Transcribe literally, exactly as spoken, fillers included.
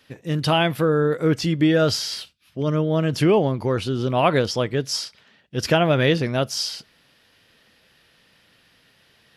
in time for O T B S one oh one and two oh one courses in August. Like it's, it's kind of amazing. That's,